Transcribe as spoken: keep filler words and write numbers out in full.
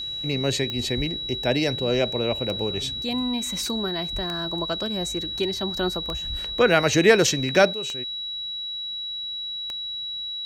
Ni más de quince mil estarían todavía por debajo de la pobreza. ¿Quiénes se suman a esta convocatoria? Es decir, ¿quiénes ya mostraron su apoyo? Bueno, la mayoría de los sindicatos...